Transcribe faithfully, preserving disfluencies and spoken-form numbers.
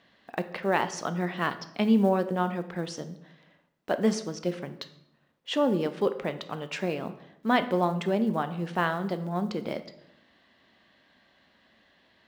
a caress on her hat any more than on her person, but this was different. Surely a footprint on a trail might belong to anyone who found and wanted it.